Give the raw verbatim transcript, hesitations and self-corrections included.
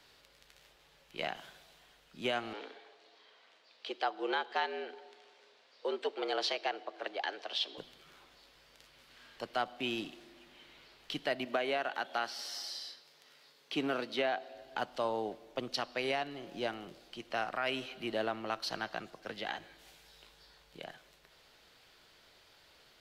ya, yang kita gunakan untuk menyelesaikan pekerjaan tersebut. Tetapi kita dibayar atas kinerja atau pencapaian yang kita raih di dalam melaksanakan pekerjaan. Ya.